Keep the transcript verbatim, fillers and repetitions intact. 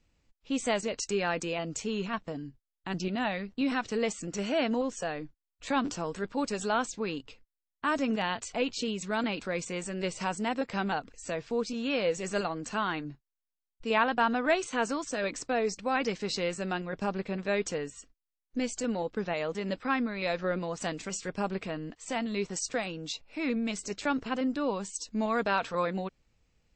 He says it didn't happen. And you know, you have to listen to him also, Trump told reporters last week, adding that he's run eight races and this has never come up, so forty years is a long time. The Alabama race has also exposed wider fissures among Republican voters. Mister Moore prevailed in the primary over a more centrist Republican, Sen. Luther Strange, whom Mister Trump had endorsed. More about Roy Moore.